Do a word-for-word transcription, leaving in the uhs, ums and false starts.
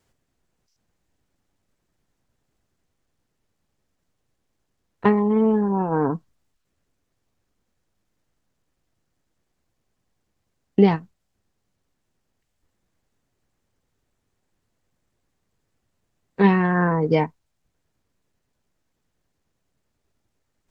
À, dạ. À, dạ.